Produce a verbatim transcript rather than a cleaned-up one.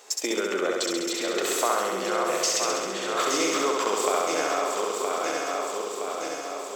Theater directory together. Find your next team. Create your profile now.